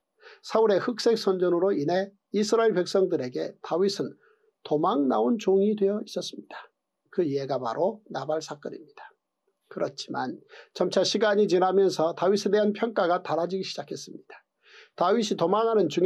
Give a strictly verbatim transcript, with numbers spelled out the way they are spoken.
사울의 흑색 선전으로 인해 이스라엘 백성들에게 다윗은 도망 나온 종이 되어 있었습니다. 그 예가 바로 나발 사건입니다. 그렇지만 점차 시간이 지나면서 다윗에 대한 평가가 달라지기 시작했습니다. 다윗이 도망하는 중에